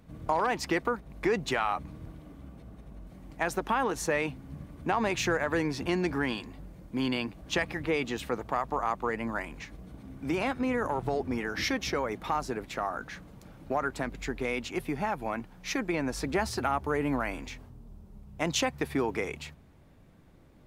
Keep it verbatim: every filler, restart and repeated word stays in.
All right, Skipper. Good job. As the pilots say, now make sure everything's in the green, meaning check your gauges for the proper operating range. The ammeter or voltmeter should show a positive charge. Water temperature gauge, if you have one, should be in the suggested operating range. And check the fuel gauge.